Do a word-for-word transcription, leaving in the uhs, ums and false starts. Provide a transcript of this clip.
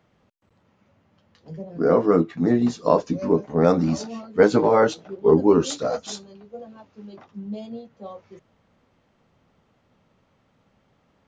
Railroad communities often grew up around these reservoirs or water stops.